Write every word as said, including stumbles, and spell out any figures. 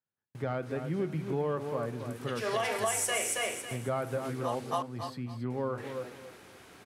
God, that you would be glorified as we put our life is safe. And God, that we would ultimately see your